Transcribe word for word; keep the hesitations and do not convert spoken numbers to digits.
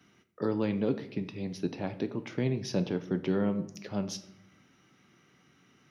Irlay Nook contains the Tactical Training Centre for Durham Constabulary.